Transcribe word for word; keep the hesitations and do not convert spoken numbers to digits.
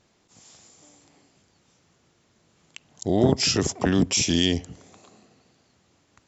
лучше включи